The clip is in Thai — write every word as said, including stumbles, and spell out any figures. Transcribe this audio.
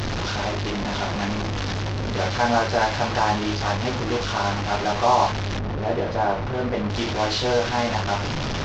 ลูกค้าจริงนะครับงั้นเดี๋ยวทางเราจะทำการรีฟันให้คุณลูกค้านะครับแล้วก็แล้วเดี๋ยวจะเพิ่มเป็นกิฟต์วอเชอร์ให้นะครับ